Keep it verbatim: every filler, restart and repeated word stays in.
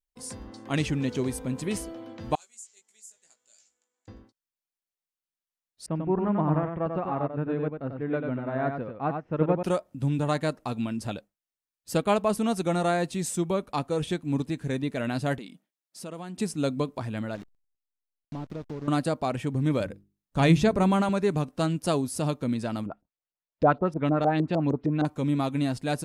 आणि शून्य चोवीस पंचवीस बावीस एकवीस सत्याहत्तर. संपूर्ण महाराष्ट्राचं आराध्य दैवत असलेल्या गणरायाचं आज सर्वत्र धुमधडाक्यात आगमन झालं. सकाळपासूनच गणरायाची सुबक आकर्षक मूर्ती खरेदी करण्यासाठी सर्वांचीच लगबग पाहायला मिळाली. मात्र कोरोनाच्या पार्श्वभूमीवर काहीशा प्रमाणामध्ये भक्तांचा उत्साह कमी जाणवला. त्यातच गणरायांच्या मूर्तींना कमी मागणी असल्याचं